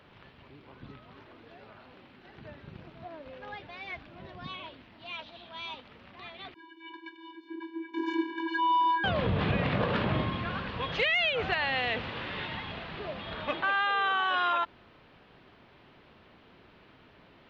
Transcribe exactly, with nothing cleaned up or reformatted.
Put away, Dad. Put away. Yeah, put away. No, no. Jesus! Oh.